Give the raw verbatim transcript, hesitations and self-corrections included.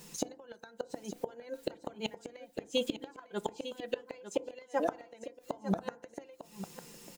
Por lo tanto, se disponen las coordinaciones específicas a propósito de plan de violencia para tener combates